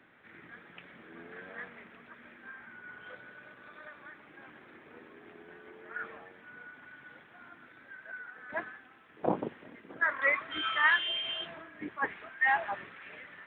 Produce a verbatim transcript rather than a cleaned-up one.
La réplica,